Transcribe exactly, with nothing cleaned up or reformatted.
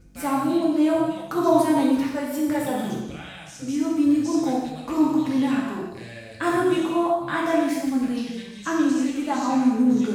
जामुं मोननायाव गोबाव जानायनि थाखाय जिंगा जादों। बियो बिनि गुनखौ गोहोम खोख्लैनो हागौ आरो बेखौ आदारनि सोमोन्दै आंनि लिरबिदांआव नुनो मोनगोन।